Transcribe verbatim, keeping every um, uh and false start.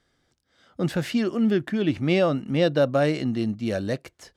und verfiel unwillkürlich mehr und mehr dabei in den Dialekt,